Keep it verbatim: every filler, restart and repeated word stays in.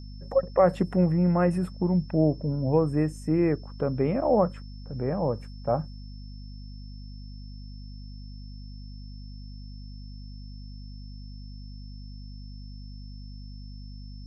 Pode partir para um vinho mais escuro um pouco, um rosé seco, também é ótimo, também é ótimo, tá?